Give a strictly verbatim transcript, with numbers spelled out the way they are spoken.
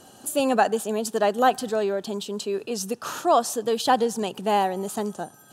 thing about this image that I'd like to draw your attention to is the cross that those shadows make there in the center.